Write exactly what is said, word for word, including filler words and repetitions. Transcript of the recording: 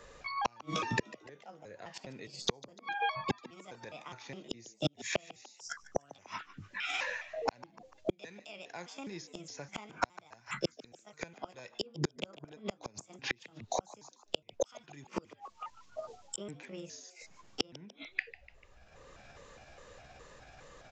and the reaction is stop, it means that the reaction is and then the reaction is in second order. In second order, if the doublet concentration causes a quadruple increase in